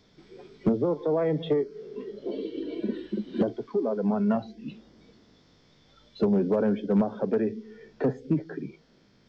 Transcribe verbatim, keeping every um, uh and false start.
نو زه ورته وایم چې دلته ټول عالمان ناست دي. زه امیدواره یم چې د ما خبرې تصدیق کړي.